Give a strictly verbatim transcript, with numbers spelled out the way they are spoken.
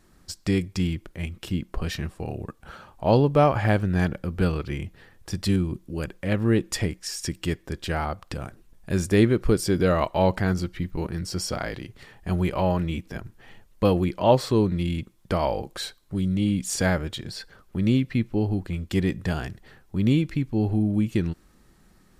dig deep and keep pushing forward. All about having that ability to do whatever it takes to get the job done. As David puts it, there are all kinds of people in society, and we all need them. But we also need dogs. We need savages. We need people who can get it done. We need people who we can